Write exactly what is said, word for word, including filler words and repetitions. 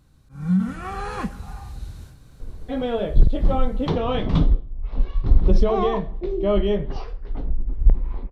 Hey Amelia, just keep going, keep going. Let's go again. Go again.